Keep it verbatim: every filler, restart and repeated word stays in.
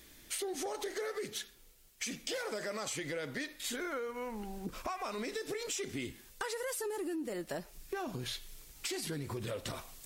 Sunt foarte grăbit. Și chiar dacă n-aș fi grăbit, am anumite principii. Aș vrea să merg în Delta. Ia uzi, ce-ți veni cu Delta?